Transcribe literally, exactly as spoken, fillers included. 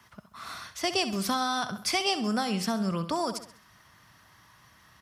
세계 무사, 세계 문화유산으로도